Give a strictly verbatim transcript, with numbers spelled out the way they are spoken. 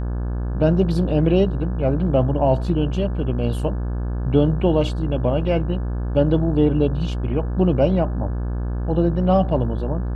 Ben de bizim Emre'ye dedim. Ya dedim ben bunu altı yıl önce yapıyordum en son. Döndü dolaştı yine bana geldi. Bende bu verilerin hiçbiri yok. Bunu ben yapmam. O da dedi ne yapalım o zaman?